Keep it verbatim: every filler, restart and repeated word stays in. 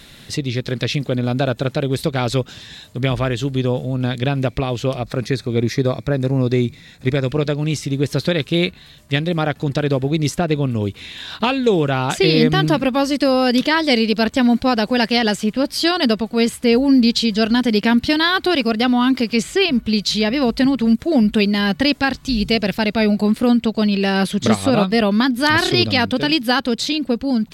sedici e trentacinque nell'andare a trattare questo caso. Dobbiamo fare subito un grande applauso a Francesco che è riuscito a prendere uno dei, ripeto, protagonisti di questa storia che vi andremo a raccontare dopo, quindi state con noi. Allora, sì, ehm... intanto a proposito di Cagliari ripartiamo un po' da quella che è la situazione dopo queste undici giornate di campionato. Ricordiamo anche che Semplici aveva ottenuto un punto in tre partite per fare poi un confronto con il successore, Brava. ovvero Mazzarri, che ha totalizzato cinque punti